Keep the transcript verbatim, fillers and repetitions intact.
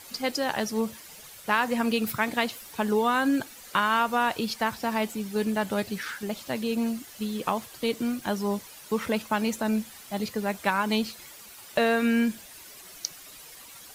hätte. Also klar, sie haben gegen Frankreich verloren, aber ich dachte halt, sie würden da deutlich schlechter gegen die auftreten. Also so schlecht fand ich es dann ehrlich gesagt gar nicht. Ähm,